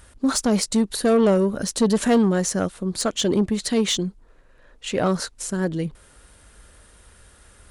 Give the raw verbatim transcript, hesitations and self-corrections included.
"Must I stoop so low as to defend myself from such an imputation?" she asked sadly.